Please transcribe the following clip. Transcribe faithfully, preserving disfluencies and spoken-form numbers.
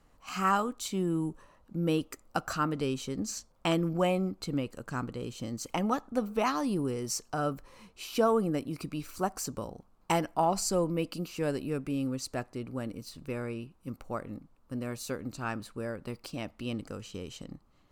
how to make accommodations and when to make accommodations, and what the value is of showing that you could be flexible and also making sure that you're being respected when it's very important, when there are certain times where there can't be a negotiation.